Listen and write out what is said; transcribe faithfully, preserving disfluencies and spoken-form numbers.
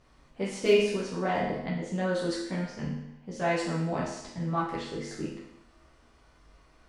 His face was red, and his nose was crimson. His eyes were moist and mawkishly sweet.